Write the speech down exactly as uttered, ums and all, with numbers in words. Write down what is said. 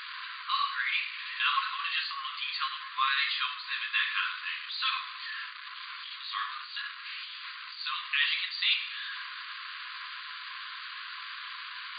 Alrighty, now let's go into just a little detail of why I chose them and that kind of thing. So, we'll start with the set. So, as you can see,